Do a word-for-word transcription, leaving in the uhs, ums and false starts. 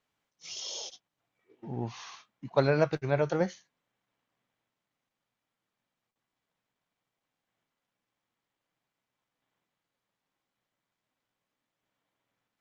Uf. ¿Y cuál era la primera otra vez?